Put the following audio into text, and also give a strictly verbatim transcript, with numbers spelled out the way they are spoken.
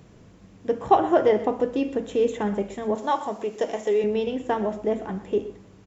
the court heard that the property purchase transaction was not completed as the remaining sum was left unpaid